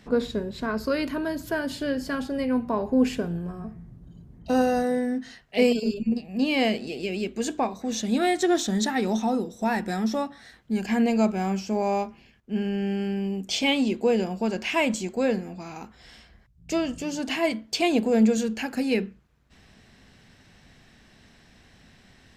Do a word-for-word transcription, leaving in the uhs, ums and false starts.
个神煞，所以他们算是像是那种保护神吗？嗯，哎，你你也也也也不是保护神，因为这个神煞有好有坏。比方说，你看那个，比方说，嗯，天乙贵人或者太极贵人的话，就就是太天乙贵人，就是他可以